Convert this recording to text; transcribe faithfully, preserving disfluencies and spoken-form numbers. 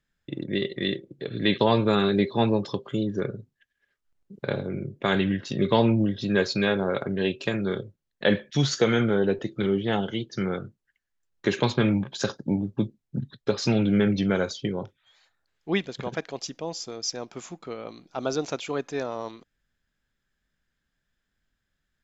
Et les, les, les grandes, euh, les grandes entreprises, euh, par les multi, les grandes multinationales euh, américaines, euh, elles poussent quand même euh, la technologie à un rythme euh, que je pense même certes, beaucoup, beaucoup de personnes ont du même du mal à suivre. Oui, parce qu'en fait, quand ils pensent, c'est un peu fou que euh, Amazon, ça a toujours été un,